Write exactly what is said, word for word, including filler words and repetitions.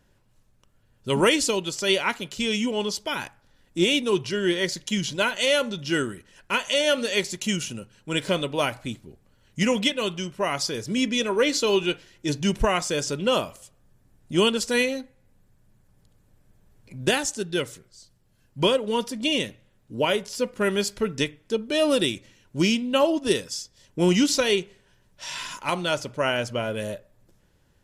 The race soldier say, I can kill you on the spot. It ain't no jury or execution. I am the jury. I am the executioner when it comes to black people. You don't get no due process. Me being a race soldier is due process enough. You understand? That's the difference. But once again, white supremacist predictability. We know this. When you say, I'm not surprised by that.